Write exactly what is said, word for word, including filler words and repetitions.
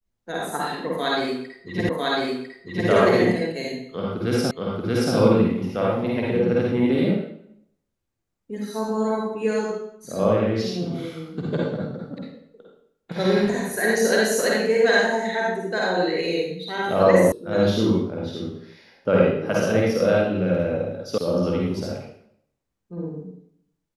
لأ صح، برافو عليك، أنتِ برافو عليك، أنتِ أنتِ بتروّح تعرفي إمتى لكام؟ آه كنت لسه آه كنت لسه هاقول لِك، أنتِ تعرفي إن إحنا كده تلاتة اتنين ليّا؟ يا خبر أبيض! آه يا باشا. إمم. طَب أنت هتسألني سؤال السؤال الجاي بقى ده هيحدد بقى والّا إيه؟ مش عارفة آه، لسه. هنشوف، هنشوف. طيب هاسألِك سؤال سؤال ظريف وسهل. إمم.